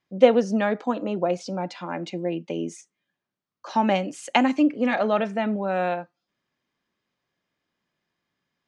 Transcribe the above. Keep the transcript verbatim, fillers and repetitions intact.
there was no point me wasting my time to read these comments. And I think, you know, a lot of them were